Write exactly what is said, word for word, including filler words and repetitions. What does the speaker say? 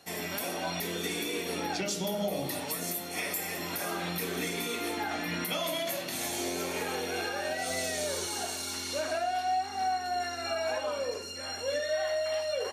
Just one more.